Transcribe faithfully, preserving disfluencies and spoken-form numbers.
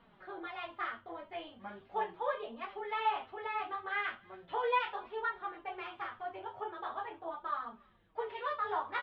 คือแมลงสาบตัวจริงคุณพูดอย่างเงี้ยทุเรศทุเรศมากๆทุเรศตรงที่ว่าพอมันเป็นแมลงสาบตัวจริงแล้วคุณมาบอกว่าเป็นตัวปลอมคุณคิดว่าตลกนะ